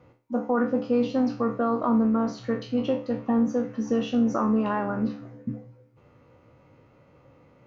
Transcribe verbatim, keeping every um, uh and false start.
The fortifications were built on the most strategic defensive positions on the island.